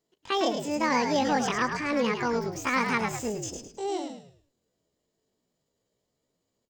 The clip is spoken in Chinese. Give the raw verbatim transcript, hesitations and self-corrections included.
他也知道了夜后想要帕米亚公主杀了他的事情。嗯